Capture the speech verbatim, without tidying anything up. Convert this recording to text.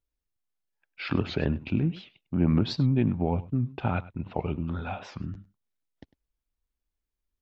Schlussendlich, wir müssen den Worten Taten folgen lassen.